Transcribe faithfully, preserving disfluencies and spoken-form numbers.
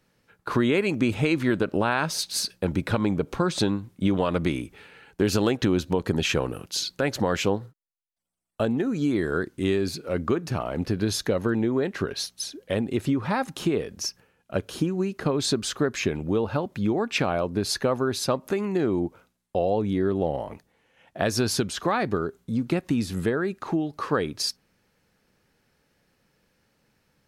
Creating Behavior That Lasts and Becoming the Person You Want to Be. There's a link to his book in the show notes. Thanks, Marshall. A new year is a good time to discover new interests. And if you have kids, a KiwiCo subscription will help your child discover something new all year long. As a subscriber, you get these very cool crates